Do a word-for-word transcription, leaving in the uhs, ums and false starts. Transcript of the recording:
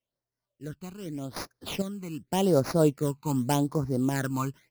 Los terrenos son del Paleozoico con bancos de mármol